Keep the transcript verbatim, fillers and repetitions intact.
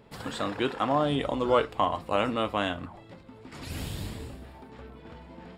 Which sounds good. Am I on the right path? I don't know if I am.